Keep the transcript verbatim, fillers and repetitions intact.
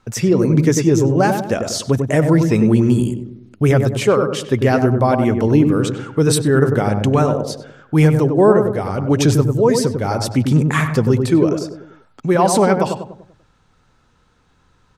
It's healing because he has left us with everything we need. We have the church, the gathered body of believers, where the Spirit of God dwells. We have the Word of God, which is the voice of God speaking actively to us. We also have the